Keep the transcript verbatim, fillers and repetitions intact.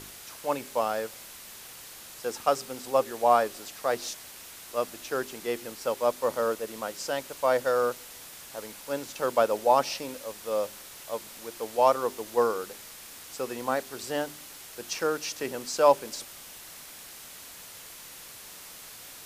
twenty-five. It says, husbands, love your wives as Christ loved the church and gave himself up for her, that he might sanctify her, having cleansed her by the washing of the of with the water of the word, so that he might present the church to himself in